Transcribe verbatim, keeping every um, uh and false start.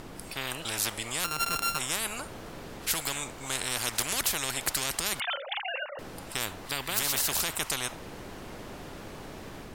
כן. לאיזה בניין עיין, שהוא גם, הדמות שלו היא קטועת רגל. כן. והיא משוחקת על יד...